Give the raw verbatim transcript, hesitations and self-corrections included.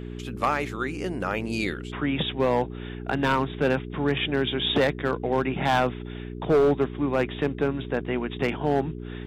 advisory in nine years. Priests will announce that if parishioners are sick or already have cold or flu-like symptoms, that they would stay home